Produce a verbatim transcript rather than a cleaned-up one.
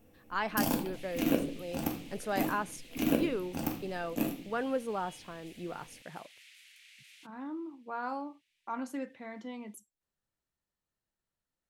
I had to do it very recently, and so I asked you, you know, when was the last time you asked for help? Um, well, honestly, with parenting, it's